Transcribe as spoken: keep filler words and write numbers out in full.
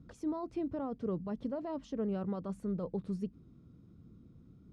Maksimal temperaturu Bakıda və Abşeron yarımadasında otuz iki